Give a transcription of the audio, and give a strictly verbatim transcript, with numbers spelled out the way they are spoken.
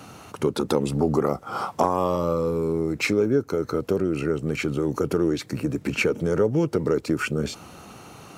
кто-то там с бугра, а человека, который уже, значит, у которого есть какие-то печатные работы, обратившись